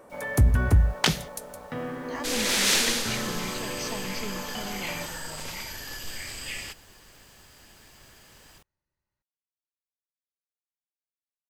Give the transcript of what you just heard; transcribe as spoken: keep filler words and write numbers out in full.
他们曾经穷着散尽天良的人。